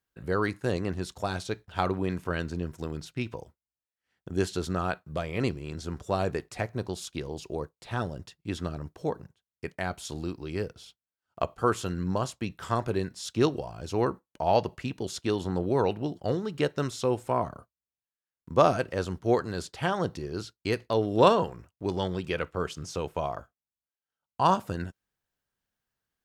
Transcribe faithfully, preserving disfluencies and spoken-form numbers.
very thing in his classic How to Win Friends and Influence People. This does not, by any means, imply that technical skills or talent is not important. It absolutely is. A person must be competent skill-wise, or all the people skills in the world will only get them so far. But as important as talent is, it alone will only get a person so far. Often,